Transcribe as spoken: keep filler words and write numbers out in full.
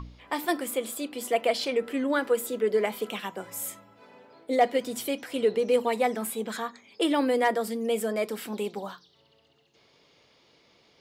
afin que celle-ci puisse la cacher le plus loin possible de la fée Carabosse. La petite fée prit le bébé royal dans ses bras et l'emmena dans une maisonnette au fond des bois.